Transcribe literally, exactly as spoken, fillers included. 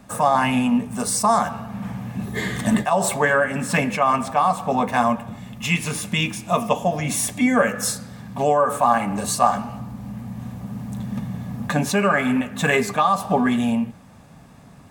find the Son. And elsewhere in Saint John's Gospel account, Jesus speaks of the Holy Spirit's glorifying the Son. Considering today's Gospel reading,